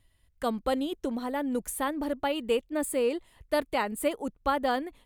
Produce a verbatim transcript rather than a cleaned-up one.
company तुम्हाला नुकसान भरपाई देत नसेल, तर त्यांचे उत्पादन